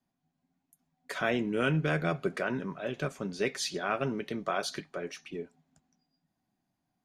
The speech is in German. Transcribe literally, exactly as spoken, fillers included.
Kai Nürnberger begann im Alter von sechs Jahren mit dem Basketballspiel.